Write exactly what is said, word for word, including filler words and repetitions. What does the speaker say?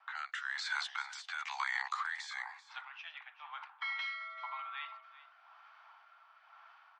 countries has been steadily increasing. В заключение хотел бы поблагодарить